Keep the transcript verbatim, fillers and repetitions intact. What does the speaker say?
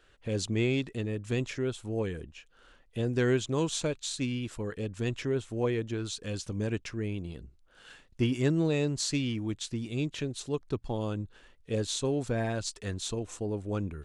has made an adventurous voyage, and there is no such sea for adventurous voyages as the Mediterranean, the inland sea which the ancients looked upon as so vast and so full of wonder.